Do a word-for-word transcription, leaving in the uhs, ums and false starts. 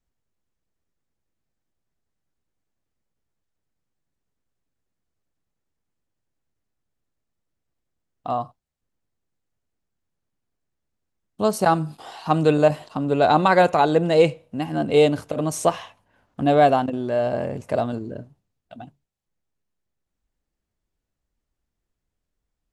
اه خلاص يا عم، الحمد لله الحمد لله. اهم حاجه اتعلمنا ايه، ان احنا ايه نختار ناس صح، ونبعد عن ال- الكلام ال تمام.